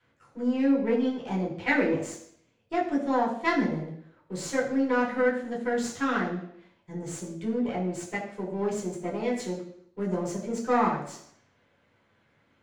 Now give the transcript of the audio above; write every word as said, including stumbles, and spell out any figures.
clear, ringing, and imperious, yet withal feminine, was certainly not heard for the first time, and the subdued and respectful voices that answered were those of his guards.